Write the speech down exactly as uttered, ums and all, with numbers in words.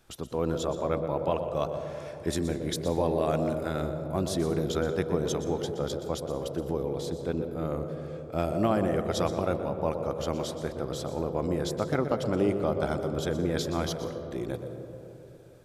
josta toinen saa parempaa palkkaa esimerkiksi tavallaan ansioidensa ja tekojensa vuoksi, tai sitten vastaavasti voi olla sitten nainen, joka saa parempaa palkkaa kuin samassa tehtävässä oleva mies. Takerrutaanko me liikaa tähän tämmöiseen mies-naiskorttiin?